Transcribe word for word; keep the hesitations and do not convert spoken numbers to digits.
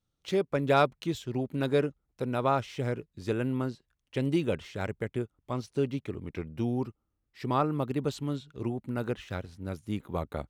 چھےٚ پنجاب کِس روٗپ نگر تہٕ نَوا شہر ضِلعن منٛز چٔنٛدی گَڑھ شہرٕ پیٚٹھٕ پنژتأجی کِلومیٖٹر دوُر، شُمال مغرِبس منٛز روٗپ نگر شہرس نزدیٖک واقع۔